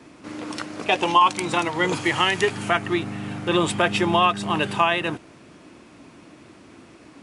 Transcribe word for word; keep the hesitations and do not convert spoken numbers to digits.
Got the markings on the rims behind it, factory little inspection marks on the tie.